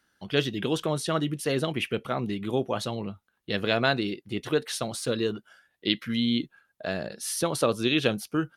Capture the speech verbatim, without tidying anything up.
Donc là, j'ai des grosses conditions en début de saison, puis je peux prendre des gros poissons, là. Il y a vraiment des, des truites qui sont solides. Et puis, euh, si on s'en dirige un petit peu,